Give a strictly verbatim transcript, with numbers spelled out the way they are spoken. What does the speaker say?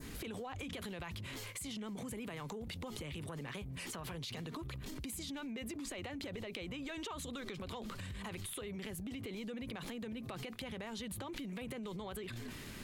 Phil Roy et Catherine Levac. Si je nomme Rosalie Vaillancourt puis pas Pierre-Yves Roy Desmarais, ça va faire une chicane de couple. Puis si je nomme Mehdi Boussaïdan puis Abed Al-Qaïdé, il y a une chance sur deux que je me trompe. Avec tout ça, il me reste Billy Tellier, Dominique Martin, Dominique Paquette, Pierre Hébert, J'ai du temps puis une vingtaine d'autres noms à dire.